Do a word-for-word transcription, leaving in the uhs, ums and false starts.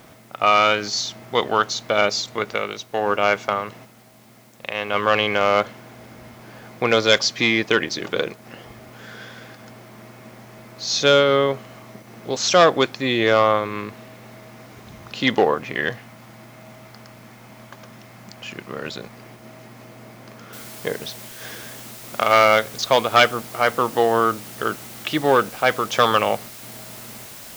uh, is what works best with uh, this board I've found. And I'm running uh, Windows X P thirty-two bit. So we'll start with the um, keyboard here. Shoot, where is it? Here it is. Uh, it's called the Hyper Hyperboard or Keyboard Hyper Terminal.